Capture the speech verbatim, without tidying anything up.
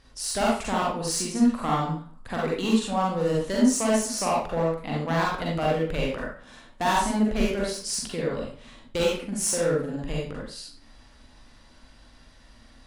Stuffed trout with seasoned crumb. Cover each one with a thin slice of salt pork and wrap in buttered paper, fastening the papers securely. Bake and serve in the papers.